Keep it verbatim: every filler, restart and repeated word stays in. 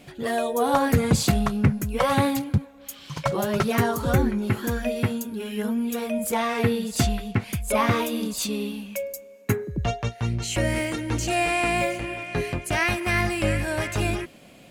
了我的心愿，我要和你合影，永远在一起，在一起。瞬间